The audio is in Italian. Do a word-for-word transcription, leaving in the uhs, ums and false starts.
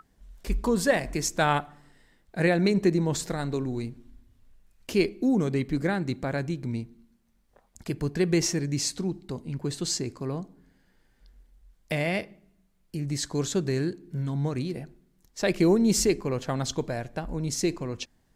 Che cos'è che sta realmente dimostrando lui? Che uno dei più grandi paradigmi che potrebbe essere distrutto in questo secolo è il discorso del non morire. Sai che ogni secolo c'è una scoperta, ogni secolo c'è